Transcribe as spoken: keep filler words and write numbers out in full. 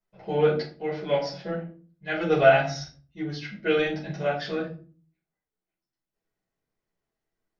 poet or philosopher. Nevertheless, he was tr- brilliant intellectually.